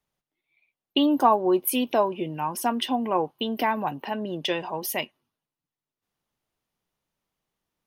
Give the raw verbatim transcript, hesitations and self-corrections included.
邊個會知道元朗深涌路邊間雲吞麵最好食